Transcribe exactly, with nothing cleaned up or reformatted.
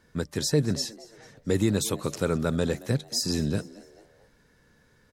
ettirseydiniz, Medine sokaklarında melekler sizinle